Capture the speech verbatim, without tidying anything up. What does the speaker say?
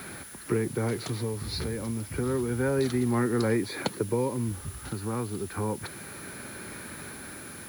brake axles off the site on this trailer with L E D marker lights at the bottom as well as at the top.